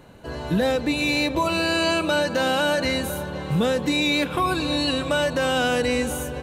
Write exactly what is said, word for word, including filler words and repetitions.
लबीबुल मदारिस मदीहुल मदारिस